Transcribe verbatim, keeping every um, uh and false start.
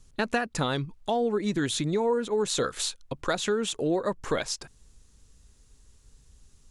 At that time, all were either seigneurs or serfs, oppressors or oppressed.